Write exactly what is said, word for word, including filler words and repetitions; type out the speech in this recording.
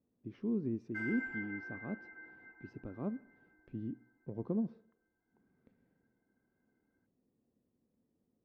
des choses et essayer, puis ça rate, puis c'est pas grave, puis on recommence.